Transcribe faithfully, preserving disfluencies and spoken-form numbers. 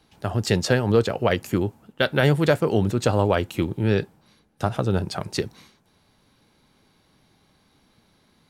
然后简称我们都叫 Y Q， 燃燃油附加费我们都叫它 Y Q， 因为它它真的很常见。